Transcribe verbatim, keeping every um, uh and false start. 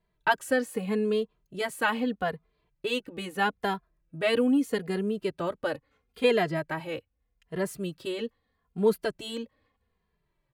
اکثر صحن میں یا ساحل پر ایک بے ضابطہ بیرونی سرگرمی کے طور پر کھیلا جاتا ہے، رسمی کھیل مستطیل